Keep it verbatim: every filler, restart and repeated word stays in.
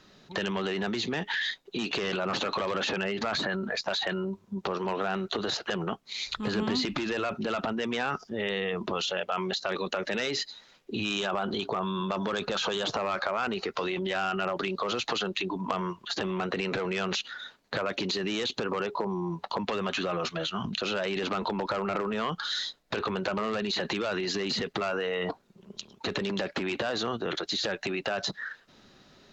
tenen molt de dinamisme i que la nostra col·laboració en ells va sent, està sent pues, molt gran tot aquest temps. No? Uh-huh. Des del principi de la, de la pandèmia eh, pues, eh, vam estar en contacte amb ells i, abans, i quan vam veure que això ja estava acabant i que podíem ja anar obrint coses, pues, hem tingut, vam, estem mantenint reunions cada quinze dies per veure com, com podem ajudar-los més. No? Entonces, ahir es van convocar una reunió per comentar-nos la iniciativa dins d'aquest pla de, que tenim d'activitats, no? del registre d'activitats